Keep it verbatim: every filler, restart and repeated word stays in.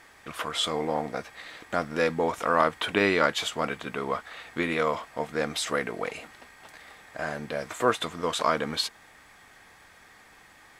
for so long that now that they both arrived today, I just wanted to do a video of them straight away. And uh, the first of those items